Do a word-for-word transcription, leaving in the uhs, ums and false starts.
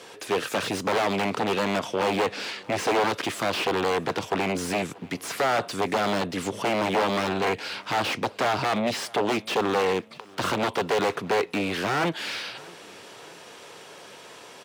והחיזבאללה עומדים כנראה מאחורי ניסיון התקיפה של בית החולים זיו בצפת, וגם דיווחים היום על ההשבתה המסתורית של תחנות הדלק באיראן.